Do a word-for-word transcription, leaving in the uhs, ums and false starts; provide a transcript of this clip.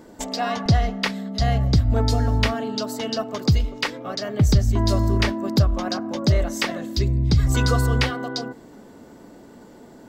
Ey, ey, ey, muevo los mares y los cielos por ti. Ahora necesito tu respuesta para poder hacer el fit. Sigo soñando con